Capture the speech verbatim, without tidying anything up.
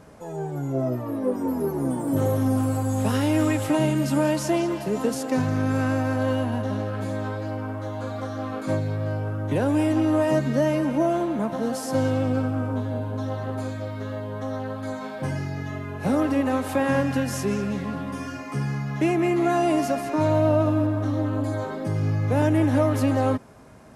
Fiery flames rising to the sky, glowing red, they warm up the soul, holding our fantasy, beaming rays of hope, burning holes in our